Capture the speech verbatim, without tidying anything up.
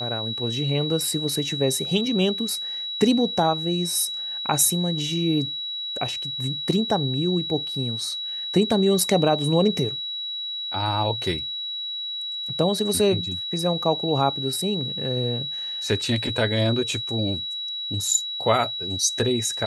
para o imposto de renda se você tivesse rendimentos tributáveis acima de, acho que trinta mil e pouquinhos. trinta mil anos quebrados no ano inteiro. Ah, ok. Então, se você Entendi. fizer um cálculo rápido assim, é, Você tinha que estar ganhando tipo um- uns quatro, uns três